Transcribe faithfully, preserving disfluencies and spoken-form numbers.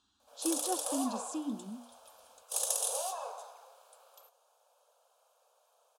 She's just been to see me.